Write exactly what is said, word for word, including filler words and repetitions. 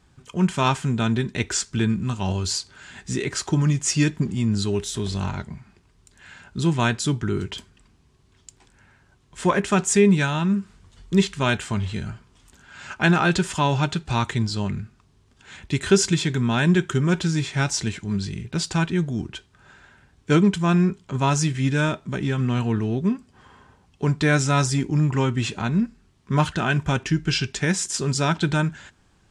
und warfen dann den Ex-Blinden raus. Sie exkommunizierten ihn sozusagen. So weit, so blöd. Vor etwa zehn Jahren, nicht weit von hier, eine alte Frau hatte Parkinson. Die christliche Gemeinde kümmerte sich herzlich um sie. Das tat ihr gut. Irgendwann war sie wieder bei ihrem Neurologen und der sah sie ungläubig an, machte ein paar typische Tests und sagte dann,